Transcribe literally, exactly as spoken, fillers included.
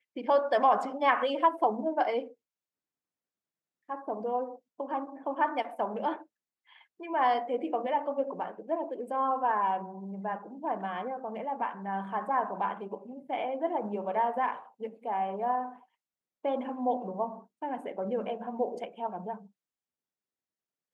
Thì thôi tớ bỏ chữ nhạc đi, hát sống như vậy. Hát sống thôi, không hát, không hát nhạc sống nữa. Nhưng mà thế thì có nghĩa là công việc của bạn cũng rất là tự do và và cũng thoải mái, nhưng mà có nghĩa là bạn à, khán giả của bạn thì cũng sẽ rất là nhiều và đa dạng những cái à, fan hâm mộ đúng không? Chắc là sẽ có nhiều em hâm mộ chạy theo lắm nhỉ?